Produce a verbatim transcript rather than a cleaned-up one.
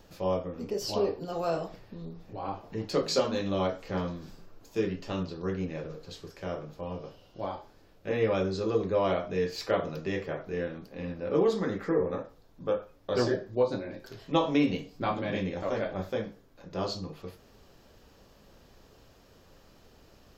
fibre. He gets sleep in the well. Mm. Wow. He took something like um, thirty tonnes of rigging out of it just with carbon fibre. Wow. Anyway, there's a little guy up there scrubbing the deck up there, and, and uh, there wasn't many crew on it, but I there said, wasn't any crew. Not many. Not, not many. many. I okay. think I think a dozen or fifty.